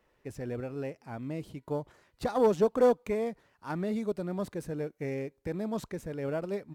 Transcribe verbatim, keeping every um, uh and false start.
que celebrarle a México. Chavos, yo creo que a México tenemos que, cele- eh, tenemos que celebrarle